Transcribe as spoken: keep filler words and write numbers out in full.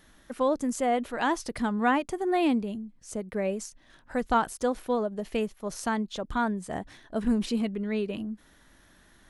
Fulton said for us to come right to the landing, said Grace, her thoughts still full of the faithful Sancho Panza, of whom she had been reading.